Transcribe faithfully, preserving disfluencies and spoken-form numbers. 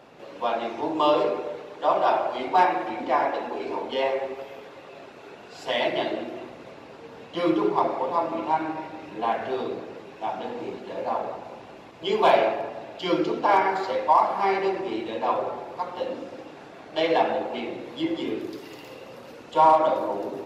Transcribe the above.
Và địa phương mới đó là Ủy ban Kiểm tra Tỉnh ủy Hậu Giang sẽ nhận trường Trung học phổ thông Vị Thanh là trường làm đơn vị đỡ đầu. Như vậy, trường chúng ta sẽ có hai đơn vị đỡ đầu cấp tỉnh. Đây là một điểm vinh dự cho đội ngũ